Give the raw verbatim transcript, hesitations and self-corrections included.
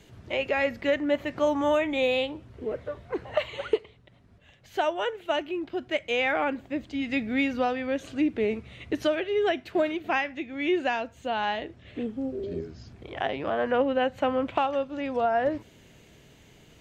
Hey guys, good mythical morning. What the f- Someone fucking put the air on fifty degrees while we were sleeping. It's already like twenty-five degrees outside. Mm-hmm. Jesus. Yeah, you wanna know who that someone probably was?